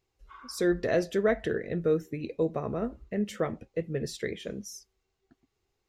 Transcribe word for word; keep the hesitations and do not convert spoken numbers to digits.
Served as director in both the Obama and Trump administrations.